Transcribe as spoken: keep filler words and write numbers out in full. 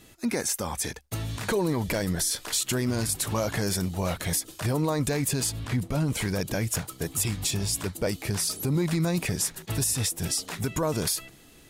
and get started. Calling all gamers, streamers, twerkers and workers, the online daters who burn through their data, the teachers, the bakers, the movie makers, the sisters, the brothers,